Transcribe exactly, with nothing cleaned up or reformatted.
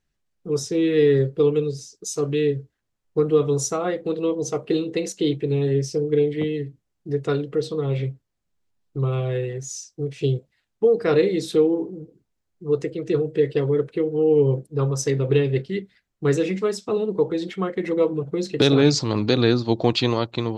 Você, pelo menos, saber quando avançar e quando não avançar, porque ele não tem escape, né? Esse é um grande detalhe do personagem. Mas, enfim. Bom, cara, é isso. Eu vou ter que interromper aqui agora, porque eu vou dar uma saída breve aqui. Mas a gente vai se falando. Qualquer coisa a gente marca de jogar alguma coisa. O que que você acha? Beleza, mano, beleza. Vou continuar aqui no